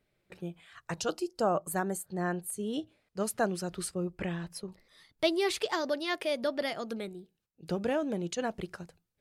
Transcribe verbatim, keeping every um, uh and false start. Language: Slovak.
A čo títo zamestnanci dostanú za tú svoju prácu? Peniažky alebo nejaké dobré odmeny. Dobré odmeny? Čo napríklad?